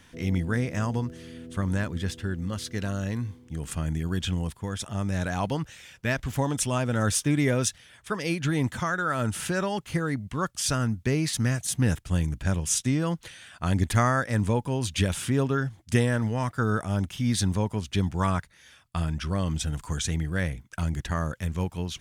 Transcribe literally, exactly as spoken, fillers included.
Amy Ray album. From that, we just heard Muscadine. You'll find the original, of course, on that album. That performance live in our studios from Adrian Carter on fiddle, Carrie Brooks on bass, Matt Smith playing the pedal steel. On guitar and vocals, Jeff Fielder, Dan Walker on keys and vocals, Jim Brock on drums, and, of course, Amy Ray on guitar and vocals.